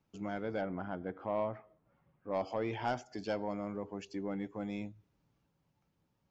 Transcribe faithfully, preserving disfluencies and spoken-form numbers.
روزمره در محل کار راههایی هست که جوانان را پشتیبانی کنیم؟